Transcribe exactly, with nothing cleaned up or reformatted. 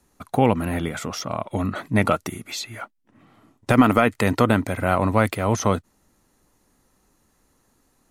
kolme neljäsosaa on negatiivisia. Tämän väitteen todenperää on vaikea osoittaa.